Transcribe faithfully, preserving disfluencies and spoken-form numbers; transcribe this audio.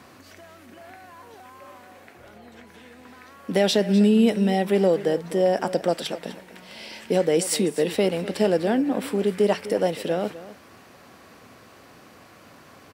Det har skjedd mye med Reloaded etter plateslappet. Vi hadde en super feiring på Teledøren og for direkte derfra